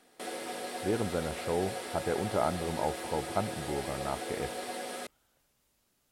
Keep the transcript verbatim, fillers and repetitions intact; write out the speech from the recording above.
Während seiner Show hat er unter anderem auch Frau Brandenburger nachgeäfft.